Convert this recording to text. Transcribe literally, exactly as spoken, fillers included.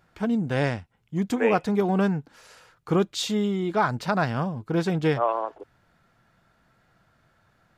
편인데 유튜브 네. 같은 경우는 그렇지가 않잖아요. 그래서 이제 아,